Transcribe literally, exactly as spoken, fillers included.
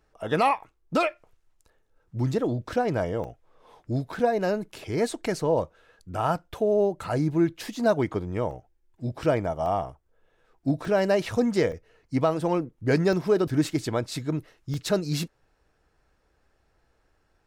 알겠나? 네! 문제는 우크라이나예요. 우크라이나는 계속해서 나토 가입을 추진하고 있거든요. 우크라이나가. 우크라이나의 현재, 이 방송을 몇 년 후에도 들으시겠지만 지금 이천이십